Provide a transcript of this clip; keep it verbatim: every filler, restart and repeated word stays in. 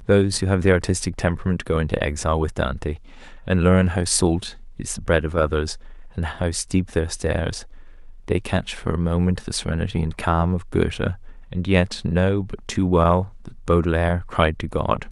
Those who have the artistic temperament go into exile with Dante, and learn how salt is the bread of others, and how steep their stairs. They catch for a moment the serenity and calm of Goethe, and yet know but too well that Baudelaire cried to God.